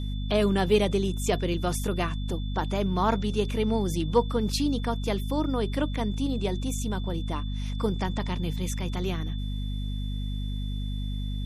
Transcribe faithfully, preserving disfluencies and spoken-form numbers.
È una vera delizia per il vostro gatto. Patè morbidi e cremosi, bocconcini cotti al forno e croccantini di altissima qualità, con tanta carne fresca italiana.